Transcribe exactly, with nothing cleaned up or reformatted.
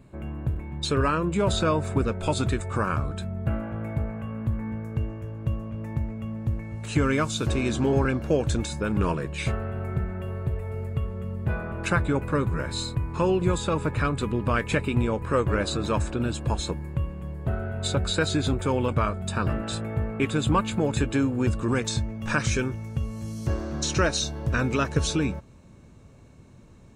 Surround yourself with a positive crowd. Curiosity is more important than knowledge. Track your progress. Hold yourself accountable by checking your progress as often as possible. Success isn't all about talent. It has much more to do with grit, passion, stress, and lack of sleep.